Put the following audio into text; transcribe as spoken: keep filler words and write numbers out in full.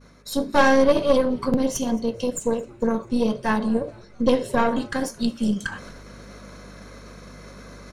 Su padre era un comerciante que fue propietario de fábricas y fincas.